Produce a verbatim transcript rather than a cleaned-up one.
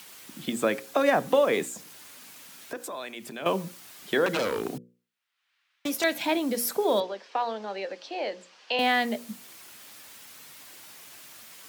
he's like, oh yeah, boys. That's all I need to know. Here I go. He starts heading to school, like following all the other kids. And